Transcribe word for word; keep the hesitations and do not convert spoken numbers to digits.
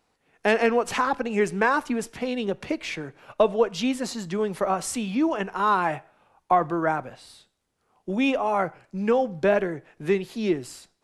And, and what's happening here is Matthew is painting a picture of what Jesus is doing for us. See, you and I are Barabbas. We are no better than he is.